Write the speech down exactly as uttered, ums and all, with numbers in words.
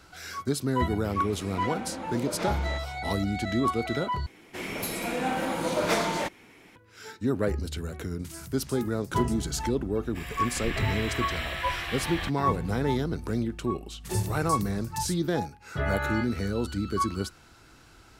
This merry-go-round goes around once, then gets stuck. All you need to do is lift it up. You're right, Mister Raccoon. This playground could use a skilled worker with the insight to manage the job. Let's meet tomorrow at nine A M and bring your tools. Right on, man. See you then. Raccoon inhales deep as he lifts